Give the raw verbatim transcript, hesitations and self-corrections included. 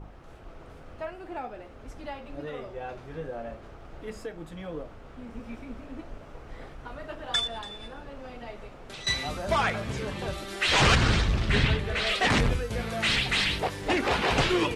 Turn क्यों खराब है इसकी राइटिंग? अरे यार गिरे जा रहा है, इससे कुछ नहीं होगा। हमें तो खराब करानी है ना हमें राइटिंग। फाइट